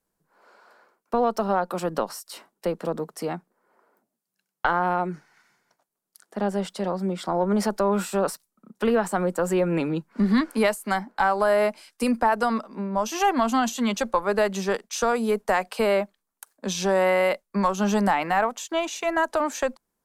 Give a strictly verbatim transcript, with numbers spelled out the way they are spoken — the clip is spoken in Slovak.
Bolo toho akože dosť, tej produkcie. A teraz ešte rozmýšľam, lebo mne sa to už, plýva sa mi to s jemnými. Mhm, jasné, ale tým pádom môžeš aj možno ešte niečo povedať, že čo je také, že možno, že najnáročnejšie na tom všetko?